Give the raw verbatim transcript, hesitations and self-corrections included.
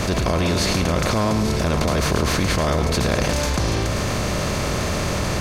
Visit audience key dot com and apply for a free trial today.